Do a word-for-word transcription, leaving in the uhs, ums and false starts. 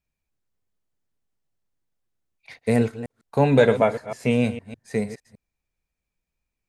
El Cumberbatch, sí, sí, sí.